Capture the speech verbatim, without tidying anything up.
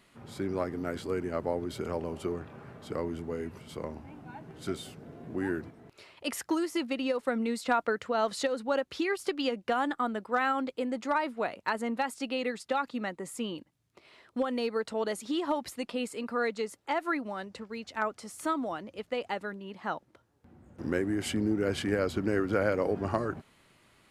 Seems like a nice lady. I've always said hello to her. She always waved, so it's just weird. Exclusive video from News Chopper twelve shows what appears to be a gun on the ground in the driveway as investigators document the scene. One neighbor told us he hopes the case encourages everyone to reach out to someone if they ever need help. Maybe if she knew that she had some neighbors that had an open heart.